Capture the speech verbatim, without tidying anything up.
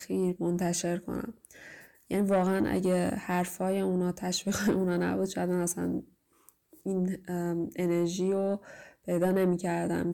منتشر کنم. یعنی واقعا اگه حرفای اونا تشویق اونا نبود شاید من اصلا این انرژی رو پیدا نمی کردم